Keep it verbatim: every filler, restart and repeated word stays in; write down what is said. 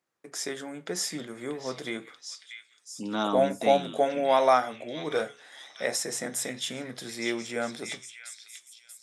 que seja um empecilho, viu, Rodrigo? Não, Com, como, entendo. como a largura é sessenta centímetros e o diâmetro do